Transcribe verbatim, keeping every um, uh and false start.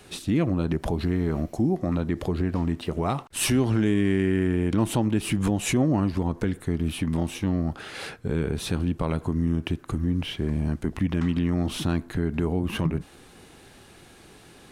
On a des projets en cours, on a des projets dans les tiroirs. Sur les, l'ensemble des subventions, hein, je vous rappelle que les subventions euh, servies par la communauté de communes, c'est un peu plus d'un million cinq d'euros sur le